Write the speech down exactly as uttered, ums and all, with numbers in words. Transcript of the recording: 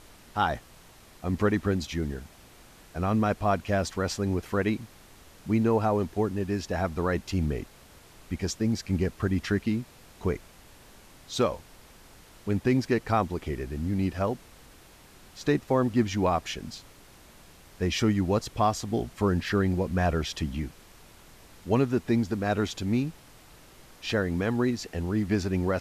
Hi, I'm Freddie Prinze Junior, and on my podcast, Wrestling with Freddie, we know how important it is to have the right teammate, because things can get pretty tricky quick. So, when things get complicated and you need help, State Farm gives you options. They show you what's possible for ensuring what matters to you. One of the things that matters to me, sharing memories and revisiting wrestling